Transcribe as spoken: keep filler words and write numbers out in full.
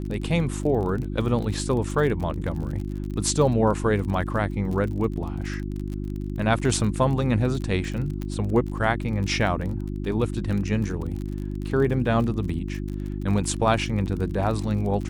They came forward, evidently still afraid of Montgomery, but still more afraid of my cracking red whiplash. And after some fumbling and hesitation, some whip-cracking and shouting, they lifted him gingerly, carried him down to the beach, and went splashing into the dazzling welter